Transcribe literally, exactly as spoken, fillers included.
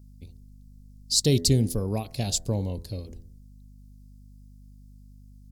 Stay tuned for a Rockcast promo code.